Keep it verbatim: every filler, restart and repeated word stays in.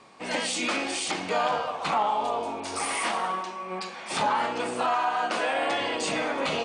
That you should go home, son. Find a father and your